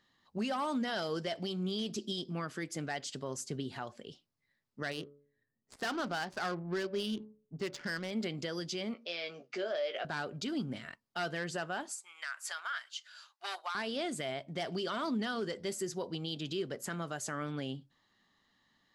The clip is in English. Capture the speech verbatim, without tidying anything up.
We all know that we need to eat more fruits and vegetables to be healthy, right? Some of us are really determined and diligent and good about doing that. Others of us, not so much. Well, why is it that we all know that this is what we need to do, but some of us are only